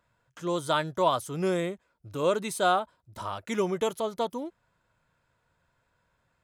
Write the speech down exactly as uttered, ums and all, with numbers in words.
इतलो जाणटो आसूनय दर दिसा धा किलोमीटर चलता तूं?